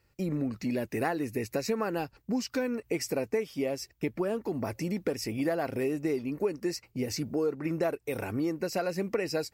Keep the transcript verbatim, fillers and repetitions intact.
y multilaterales de esta semana buscan estrategias que puedan combatir y perseguir a las redes de delincuentes y así poder brindar herramientas a las empresas